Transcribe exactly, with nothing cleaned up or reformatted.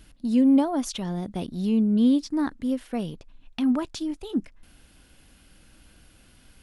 You know, Estrella, that you need not be afraid. And what do you think?